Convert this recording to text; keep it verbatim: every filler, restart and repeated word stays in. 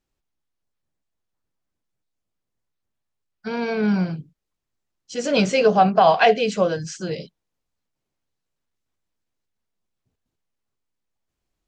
嗯，其实你是一个环保爱地球人士诶。